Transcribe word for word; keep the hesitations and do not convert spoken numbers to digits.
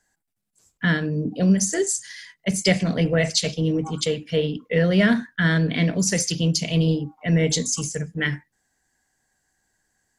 um, illnesses, it's definitely worth checking in with your G P earlier, um, and also sticking to any emergency sort of map